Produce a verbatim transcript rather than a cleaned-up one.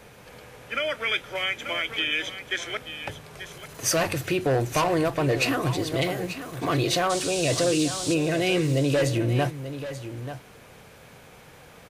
You know what really grinds my gears? This This lack of people following up on their challenges, man. Come on, you challenge me, I tell you, me and your name, and then you guys do nothing. Then you guys do nothing.